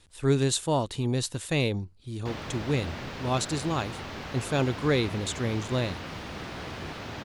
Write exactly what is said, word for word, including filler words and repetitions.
Through this fault he missed the fame he hoped to win, lost his life, and found a grave in a strange land.